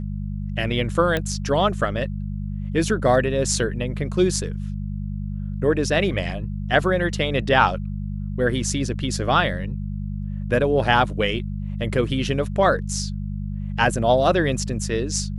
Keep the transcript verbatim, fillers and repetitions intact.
and the inference drawn from it is regarded as certain and conclusive. Nor does any man ever entertain a doubt where he sees a piece of iron that it will have weight and cohesion of parts, as in all other instances